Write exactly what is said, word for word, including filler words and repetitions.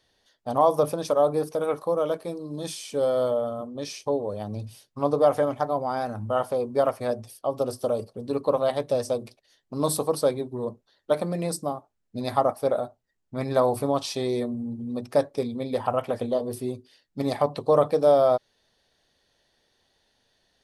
يعني هو افضل فينيشر اه جه في تاريخ الكوره، لكن مش آه مش هو يعني. رونالدو بيعرف يعمل حاجه معينه، بيعرف بيعرف يهدف، افضل سترايكر يديله الكوره في اي حته هيسجل، من نص فرصه يجيب جول. لكن مين يصنع؟ مين يحرك فرقه؟ مين لو في ماتش متكتل مين اللي يحرك لك اللعب فيه؟ مين يحط كوره كده